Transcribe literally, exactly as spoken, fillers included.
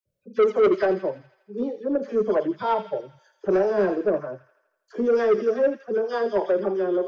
เป็นสวัสดิการของนี่นี่มันคือสวัสดิภาพของพนักงานหรือเปล่าคะคือยังไงคือให้พนักงานออกไปทำงานแล้ว